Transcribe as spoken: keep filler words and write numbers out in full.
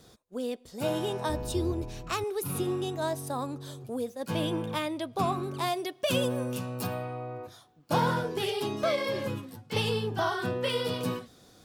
We're playing a tune and we're singing a song with a bing and a bong and a bing. Bong, bing, bing, bing, bong, bing.